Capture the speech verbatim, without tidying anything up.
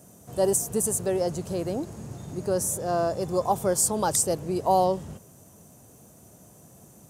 That is, this is very educating because uh, it will offer so much that we all